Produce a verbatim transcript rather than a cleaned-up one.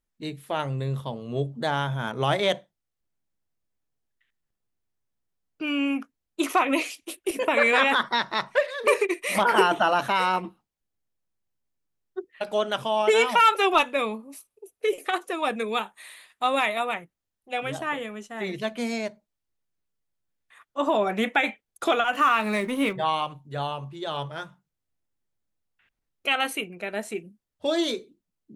อีกฝั่งหนึ่งของมุกดาหารร้อยเอ็ดอืมอีกฝั่งหนึ่งอีกฝั่งหนึ่งแล้วกัน มหาสารคามสกลนครพี่เอ้าข้ามจังหวัดหนูพี่ข้ามจังหวัดหนูอ่ะเอาใหม่เอาใหม่ยังไม่ใช่ยังไม่ใช่ศรีสะเกษโอ้โหอันนี้ไปคนละทางเลยพี่หิมยอมยอมพี่ยอมอ่ะกาฬสินธุ์กาฬสินธุ์เฮ้ย